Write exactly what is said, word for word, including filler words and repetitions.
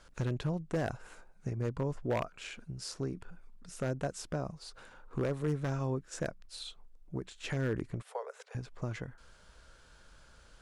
that until death they may both watch and sleep beside that spouse who every vow accepts, which charity conformeth to his pleasure.